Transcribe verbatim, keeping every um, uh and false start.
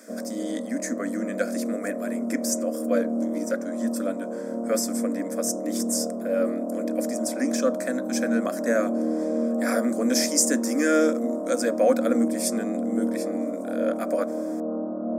Ach, die YouTuber-Union, dachte ich, Moment mal, den gibt's noch, weil, wie gesagt, hierzulande hörst du von dem fast nichts. Und auf diesem Slingshot-Channel macht er, ja, im Grunde schießt er Dinge, also er baut alle möglichen, möglichen äh, Apparaturen.